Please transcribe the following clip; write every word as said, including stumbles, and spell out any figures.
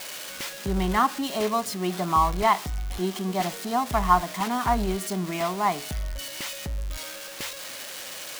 You may not be able to read them all yet, but you can get a feel for how the kana are used in real life.